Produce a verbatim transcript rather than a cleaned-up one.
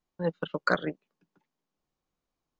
de ferrocarril.